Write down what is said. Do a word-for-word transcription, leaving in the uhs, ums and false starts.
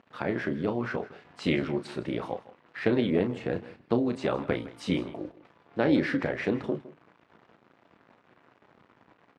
还是妖兽，进入此地后，神力源泉都将被禁锢，难以施展神通。